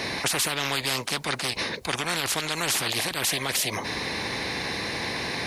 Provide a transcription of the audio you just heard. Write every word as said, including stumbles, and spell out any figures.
No se sabe muy bien qué, porque, porque uno en el fondo no es feliz, era así Máximo.